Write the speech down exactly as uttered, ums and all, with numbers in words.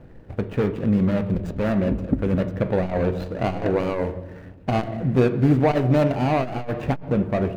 the Church and the American Experiment for the next couple hours. Uh, wow. Uh, the, these wise men are our chaplain, Father